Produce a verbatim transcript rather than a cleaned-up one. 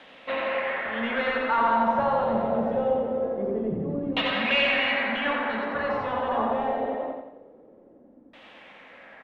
Nivel avanzado de institución es el estudio New Expression de Neuquén.